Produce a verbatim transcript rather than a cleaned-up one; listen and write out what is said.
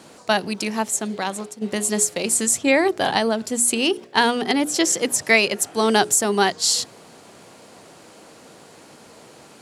but we do have some Braselton business faces here that I love to see. Um, and it's just, it's great. It's blown up so much.